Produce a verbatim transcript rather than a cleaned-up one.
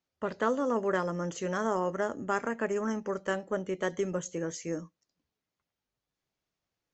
Per tal d'elaborar la mencionada obra va requerir una important quantitat d'investigació.